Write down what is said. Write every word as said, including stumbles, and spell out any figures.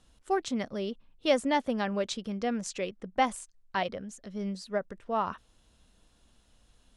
Fortunately, he has nothing on which he can demonstrate the best items of his repertoire.